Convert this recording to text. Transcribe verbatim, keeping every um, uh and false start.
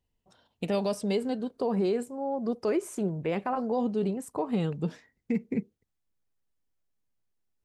Então eu gosto mesmo é do torresmo do toicinho, bem aquela gordurinha escorrendo.